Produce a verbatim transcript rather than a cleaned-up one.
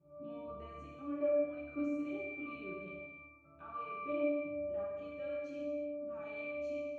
ମୋ ଦେଶୀ ନୁହଁଟା ପୁଣି ଖୁସିରେ ଫୁଲି ଉଠେ। ଆଉ ଏବେ ରାକ୍ଷୀ ତ ଅଛି, ଭାଇ ଅଛି,